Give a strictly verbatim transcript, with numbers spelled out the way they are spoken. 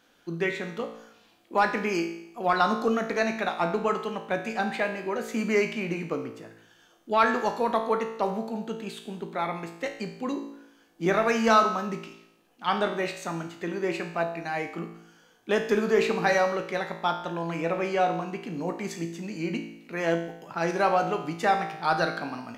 ఉద్దేశంతో వాటిని వాళ్ళు అనుకున్నట్టుగానే ఇక్కడ అడ్డుపడుతున్న ప్రతి అంశాన్ని కూడా సిబిఐకి ఈడీకి పంపించారు. వాళ్ళు ఒక్కొక్కటి తవ్వుకుంటూ తీసుకుంటూ ప్రారంభిస్తే ఇప్పుడు ఇరవై ఆరు మందికి ఆంధ్రప్రదేశ్కి సంబంధించి తెలుగుదేశం పార్టీ నాయకులు లేదా తెలుగుదేశం హయాంలో కీలక పాత్రలో ఉన్న ఇరవై ఆరు మందికి నోటీసులు ఇచ్చింది ఈడీ. హైదరాబాద్లో విచారణకి హాజరు కమ్మనమని.